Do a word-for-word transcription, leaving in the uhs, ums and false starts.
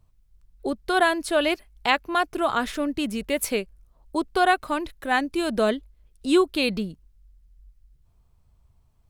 উত্তরাঞ্চলের একমাত্র আসনটি জিতেছে উত্তরাখণ্ড ক্রান্তীয় দল ইউ কে ডি।